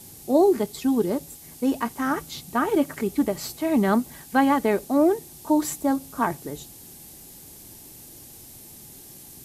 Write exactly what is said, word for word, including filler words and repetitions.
All the true ribs, they attach directly to the sternum via their own costal cartilage.